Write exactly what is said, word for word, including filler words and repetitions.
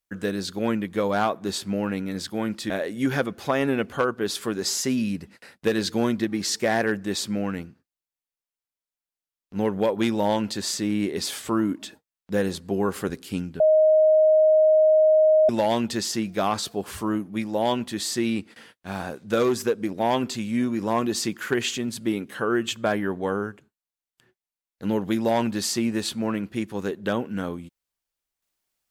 that is going to go out this morning and is going to, uh, you have a plan and a purpose for the seed that is going to be scattered this morning. Lord, what we long to see is fruit that is bore for the kingdom. We long to see gospel fruit. We long to see uh, those that belong to you. We long to see Christians be encouraged by your word. And Lord, we long to see this morning people that don't know you